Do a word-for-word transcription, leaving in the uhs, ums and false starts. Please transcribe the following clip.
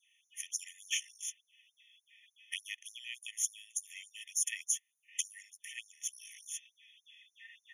United States.